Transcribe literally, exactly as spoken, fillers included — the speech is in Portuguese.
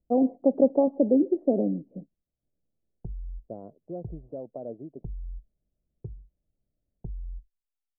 Então, tipo, a proposta é bem diferente. Tá. Tu assiste já o Parasita?